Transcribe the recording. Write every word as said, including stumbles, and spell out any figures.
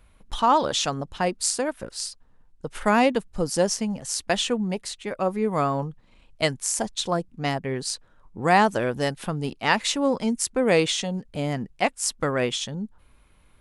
polish on the pipe's surface, the pride of possessing a special mixture of your own, and such like matters, rather than from the actual inspiration and expiration